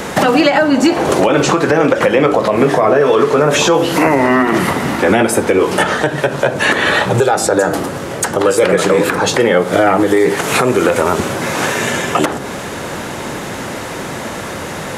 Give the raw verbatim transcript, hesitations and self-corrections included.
طويله قوي دي. وانا مش كنت دايما بكلمك واطمنكم عليا واقول لكم ان انا في الشغل؟ تمام يا ست لؤي. الحمد لله على السلامه. الله يسلمك يا شريف، وحشتني قوي. اعمل ايه؟ الحمد لله تمام.